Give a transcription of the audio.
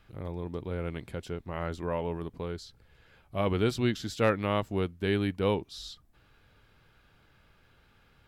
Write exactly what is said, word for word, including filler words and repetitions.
uh, a little bit late. I didn't catch it. My eyes were all over the place. Uh, but this week she's starting off with Daily Dose.